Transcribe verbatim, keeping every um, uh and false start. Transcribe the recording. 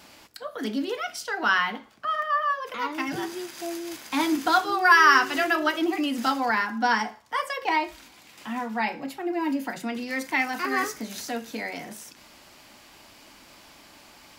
Oh, they give you an extra one. Oh, look at that, Kyla. And bubble wrap. I don't know what in here needs bubble wrap, but that's okay. All right, which one do we want to do first? You want to do yours, Kyla, first? Because uh-huh. you're so curious.